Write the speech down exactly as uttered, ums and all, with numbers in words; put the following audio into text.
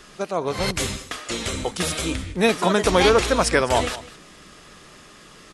方はご存知、お気づきね、コメントもいろいろ来てますけども、